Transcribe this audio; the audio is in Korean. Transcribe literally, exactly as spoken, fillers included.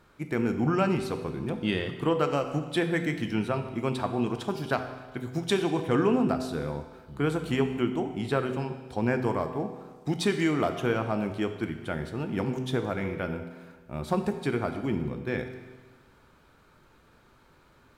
이 때문에 논란이 있었거든요. 예. 그러다가 국제회계기준상 이건 자본으로 쳐주자 이렇게 국제적으로 결론은 났어요. 그래서 기업들도 이자를 좀 더 내더라도 부채 비율 낮춰야 하는 기업들 입장에서는 영부채 발행이라는 어, 선택지를 가지고 있는 건데